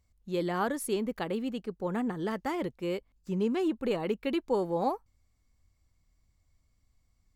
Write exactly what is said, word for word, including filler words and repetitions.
எல்லாரும் சேர்ந்து கடைவீதிக்கு போனா நல்லாத்தான் இருக்கு. இனிமே இப்படி அடிக்கடி போவோம்.